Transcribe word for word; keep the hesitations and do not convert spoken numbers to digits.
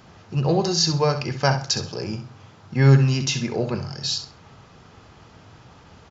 In order to work effectively, you need to be organized.